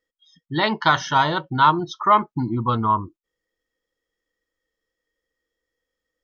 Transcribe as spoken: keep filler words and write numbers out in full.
Lancashire namens Crompton übernommen.